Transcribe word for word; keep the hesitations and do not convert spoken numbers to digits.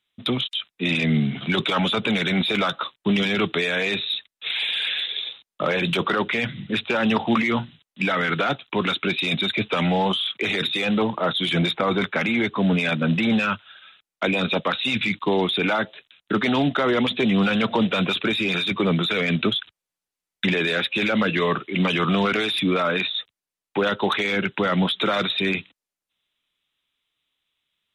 Eh, lo que vamos a tener en CELAC Unión Europea es, a ver, yo creo que este año, julio, la verdad, por las presidencias que estamos ejerciendo, Asociación de Estados del Caribe, Comunidad Andina, Alianza Pacífico, CELAC, creo que nunca habíamos tenido un año con tantas presidencias y con tantos eventos, y la idea es que la mayor, el mayor número de ciudades pueda acoger, pueda mostrarse,